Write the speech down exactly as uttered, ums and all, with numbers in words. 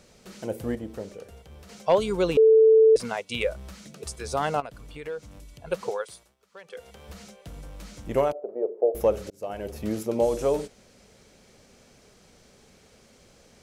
and a three D printer. All you really need is an idea, its design on a computer, and of course, the printer. You don't have to be a full-fledged designer to use the Mojo.